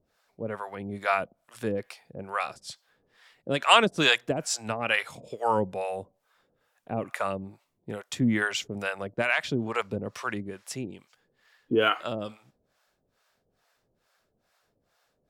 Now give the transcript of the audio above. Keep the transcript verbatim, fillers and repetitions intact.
whatever wing you got, Vic and Russ. And like, honestly, like that's not a horrible outcome, you know, two years from then. Like that actually would have been a pretty good team. Yeah. Um,